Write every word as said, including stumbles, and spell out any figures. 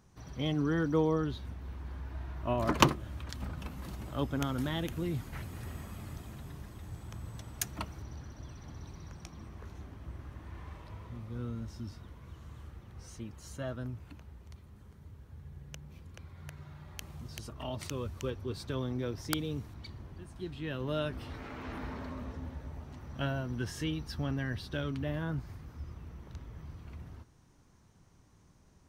and rear doors are open automatically. There you go. This is seat seven. This is also equipped with stow and go seating. This gives you a look of the seats when they're stowed down.